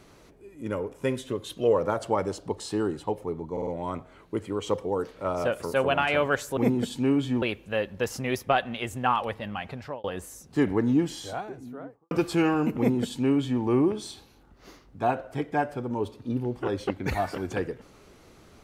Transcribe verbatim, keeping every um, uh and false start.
you know, things to explore. That's why this book series hopefully will go on with your support. Uh, so, for, so for when I oversleep, when you snooze, you the the snooze button is not within my control. Is dude, when you yeah, that's right. The term when you snooze, you lose. That take that to the most evil place you can possibly take it.